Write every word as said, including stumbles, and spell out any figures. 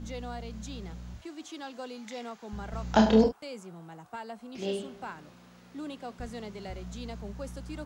Genoa-Reggina, più vicino al gol il Genoa con Marrocco al settantesimo, ma la palla finisce sul palo. L'unica occasione della Reggina con questo tiro